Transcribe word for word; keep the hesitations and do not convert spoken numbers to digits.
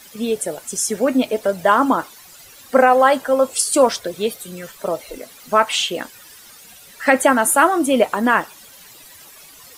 ответила. И сегодня эта дама пролайкала все, что есть у нее в профиле. Вообще. Хотя на самом деле она